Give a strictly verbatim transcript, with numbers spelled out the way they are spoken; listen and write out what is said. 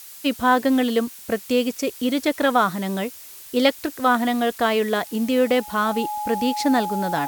വിഭാഗങ്ങളിലും, പ്രത്യേകിച്ച് ഇരുചക്രവാഹനങ്ങൾ, ഇലക്ട്രിക് വാഹനങ്ങൾക്കായുള്ള ഇന്ത്യയുടെ ഭാവി പ്രതീക്ഷ നൽകുന്നതാണ്.